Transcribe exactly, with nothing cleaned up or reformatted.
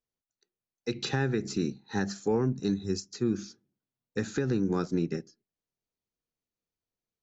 A cavity had formed in his tooth; a filling was needed.